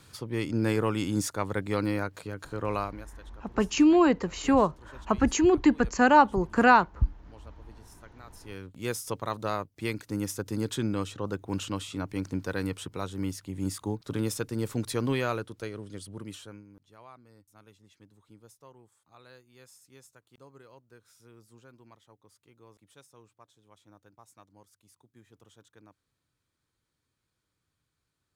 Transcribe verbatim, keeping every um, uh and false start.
sobie innej roli Инска w regionie, jak, jak rola miasteczka. А почему это все? А почему ты поцарапал краб? Można powiedzieć stagnację. Jest co prawda piękny, niestety nieczynny ośrodek łączności na pięknym terenie przy plaży miejskiej w Ińsku, który niestety nie funkcjonuje, ale tutaj również z burmistrzem działamy. Znaleźliśmy dwóch inwestorów, ale jest, jest taki dobry oddech z, z Urzędu Marszałkowskiego i przestał już patrzeć właśnie na ten pas nadmorski, skupił się troszeczkę na